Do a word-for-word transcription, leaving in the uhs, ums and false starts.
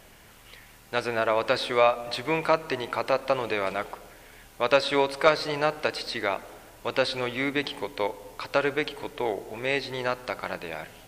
なぜなら私は自分勝手に語ったのではなく、私をお使わしになった父が私の言うべきこと、語るべきことをお命じになったからである。